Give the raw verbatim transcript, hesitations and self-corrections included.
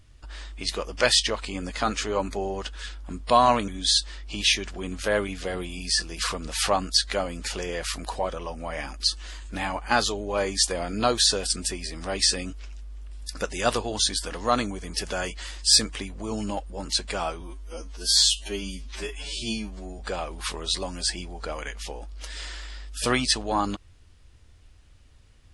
He's got the best jockey in the country on board, and barring news, he should win very, very easily from the front, going clear from quite a long way out. Now, as always, there are no certainties in racing, but the other horses that are running with him today simply will not want to go at the speed that he will go for as long as he will go at it for. Three to one